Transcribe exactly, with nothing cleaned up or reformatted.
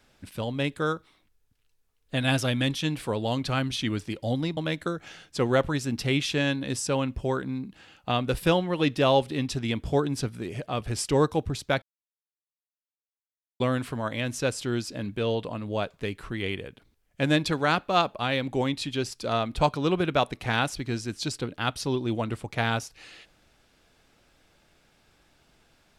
filmmaker. And as I mentioned, for a long time, she was the only filmmaker. So representation is so important. Um, the film really delved into the importance of the of historical perspective, learn from our ancestors and build on what they created. And then to wrap up, I am going to just um, talk a little bit about the cast because it's just an absolutely wonderful cast.